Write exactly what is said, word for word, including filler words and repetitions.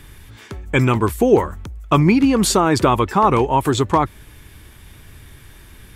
And number four, a medium-sized avocado offers approximately